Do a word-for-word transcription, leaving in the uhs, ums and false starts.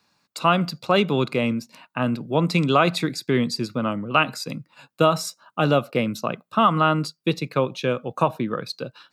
time to play board games and wanting lighter experiences when I'm relaxing. Thus, I love games like Palmland, Viticulture, or Coffee Roaster